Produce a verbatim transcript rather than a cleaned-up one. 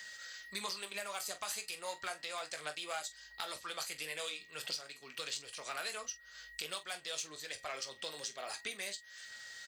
Vimos un Emiliano García Paje que no planteó alternativas a los problemas que tienen hoy nuestros agricultores y nuestros ganaderos, que no planteó soluciones para los autónomos y para las pymes.